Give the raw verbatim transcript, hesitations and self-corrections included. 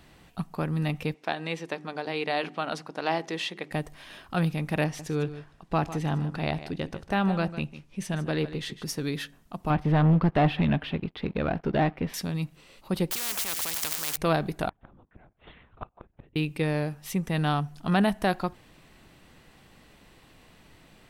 akkor mindenképpen nézzetek meg a leírásban azokat a lehetőségeket, amiken keresztül a Partizán munkáját tudjátok támogatni, hiszen a belépési küszöb is a Partizán munkatársainak segítségével tud elkészülni. Hogyha kíváncsiak vagytok még további tartalmakra, akkor pedig uh, szintén a, a menettel kap